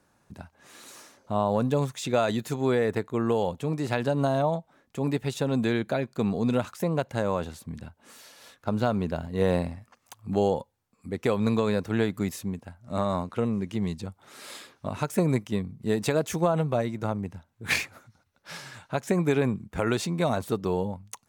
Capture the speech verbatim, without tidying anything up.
어, 원정숙 씨가 유튜브에 댓글로 쫑디 잘 잤나요? 쫑디 패션은 늘 깔끔. 오늘은 학생 같아요 하셨습니다. 감사합니다. 예. 뭐 몇 개 없는 거 그냥 돌려 입고 있습니다. 어, 그런 느낌이죠. 어, 학생 느낌. 예, 제가 추구하는 바이기도 합니다. 학생들은 별로 신경 안 써도